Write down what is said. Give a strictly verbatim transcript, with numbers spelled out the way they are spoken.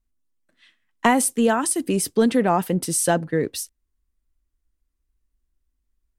As theosophy splintered off into subgroups,